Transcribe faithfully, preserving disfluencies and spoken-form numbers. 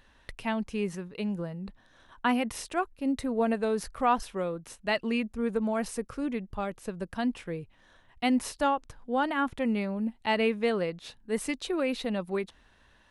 counties of England, I had struck into one of those crossroads that lead through the more secluded parts of the country, and stopped one afternoon at a village, the situation of which